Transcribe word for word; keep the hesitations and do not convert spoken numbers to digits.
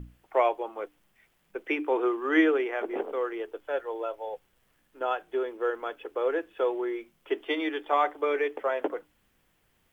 problem with the people who really have the authority at the federal level not doing very much about it. So we continue to talk about it, try and put